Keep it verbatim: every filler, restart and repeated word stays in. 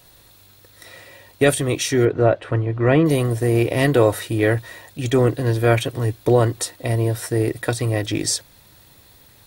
You have to make sure that when you're grinding the end off here, you don't inadvertently blunt any of the cutting edges.